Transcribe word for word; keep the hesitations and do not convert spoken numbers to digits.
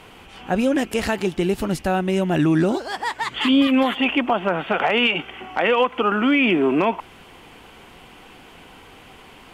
Había una queja que el teléfono estaba medio malulo. Sí, no sé qué pasa. Hay, hay otro ruido, ¿no?